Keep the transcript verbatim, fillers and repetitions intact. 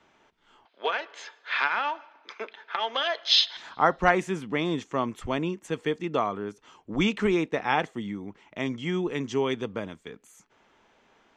What? How? How much? Our prices range from twenty dollars to fifty dollars. We create the ad for you, and you enjoy the benefits.